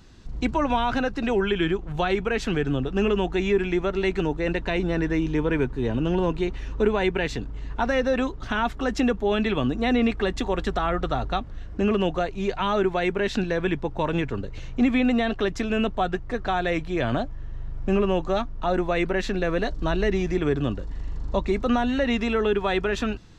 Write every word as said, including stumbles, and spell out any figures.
ഇപ്പോൾ വാഹനത്തിൻ്റെ ഉള്ളിലൊരു വൈബ്രേഷൻ വരുന്നുണ്ട്. നിങ്ങൾ നോക്കുക, ഈ ഒരു ലിവറിലേക്ക് നോക്കുക. എൻ്റെ കൈ ഞാനിത് ഈ ലിവറിൽ വെക്കുകയാണ്. നിങ്ങൾ നോക്കി ഒരു വൈബ്രേഷൻ, അതായത് ഒരു ഹാഫ് ക്ലച്ചിൻ്റെ പോയിന്റിൽ വന്ന് ഞാൻ ഇനി ക്ലച്ച് കുറച്ച് താഴോട്ട് താക്കാം. നിങ്ങൾ നോക്കുക, ഈ ആ ഒരു വൈബ്രേഷൻ ലെവൽ ഇപ്പോൾ കുറഞ്ഞിട്ടുണ്ട്. ഇനി വീണ്ടും ഞാൻ ക്ലച്ചിൽ നിന്ന് പതുക്കെ കാലയക്കുകയാണ്. നിങ്ങൾ നോക്കുക, ആ ഒരു വൈബ്രേഷൻ ലെവൽ നല്ല രീതിയിൽ വരുന്നുണ്ട്. ഓക്കെ, ഇപ്പം നല്ല രീതിയിലുള്ള ഒരു വൈബ്രേഷൻ